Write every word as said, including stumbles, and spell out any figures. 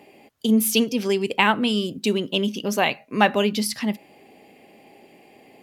instinctively without me doing anything. It was like my body just kind of